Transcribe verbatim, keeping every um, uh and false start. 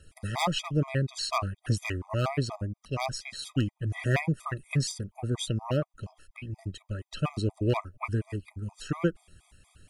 Now shall the man decide, as they rise on a glassy sweep and hang for an instant over some rock gulf beaten into by tons of water, whether they can go through it